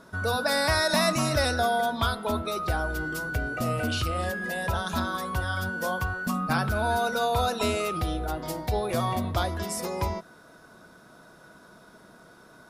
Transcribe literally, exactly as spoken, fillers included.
Tobele ni lelo makoke jaulu eshe la hanyango kanolo le mi abuko yomba jiso